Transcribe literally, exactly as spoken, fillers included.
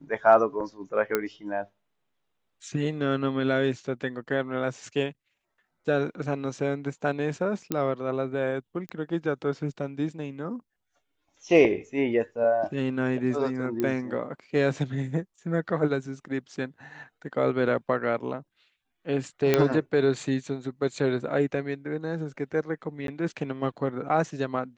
dejado con su traje original. Sí, no, no me la he visto, tengo que vérmelas. Es que ya, o sea, no sé dónde están esas, la verdad, las de Deadpool, creo que ya todo eso está en Disney, ¿no? Sí, sí, ya está. Sí, no, y Ya todo Disney está no en Disney. tengo, que ya se me, se me acabó la suscripción, tengo que volver a pagarla. Este, oye, pero sí, son súper chéveres. Ahí también de una de esas que te recomiendo es que no me acuerdo. Ah, se llama